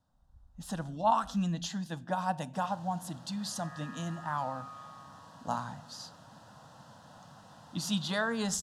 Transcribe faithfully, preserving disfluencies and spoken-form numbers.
Instead of walking in the truth of God, that God wants to do something in our lives. You see, Jairus